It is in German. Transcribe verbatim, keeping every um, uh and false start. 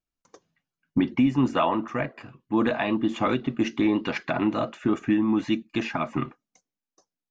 Mit diesem Soundtrack wurde ein bis heute bestehender Standard für Filmmusik geschaffen.